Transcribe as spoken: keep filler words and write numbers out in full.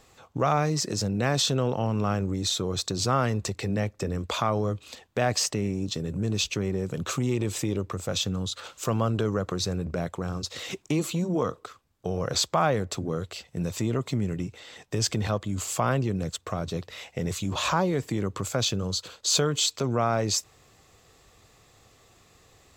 Rise is a national online resource designed to connect and empower backstage and administrative and creative theater professionals from underrepresented backgrounds. If you work or aspire to work in the theater community, this can help you find your next project. And if you hire theater professionals, search the Rise